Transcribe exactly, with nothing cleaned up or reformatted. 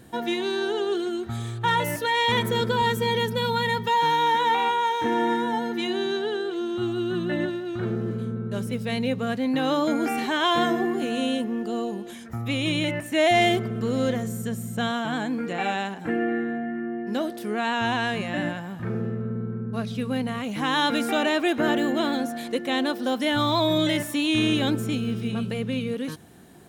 Love you. I swear to God, there is no one above you. Cause if anybody knows how we go, we take put us asunder. No trial. What you and I have is what everybody wants. The kind of love they only see on T V. My baby, you're the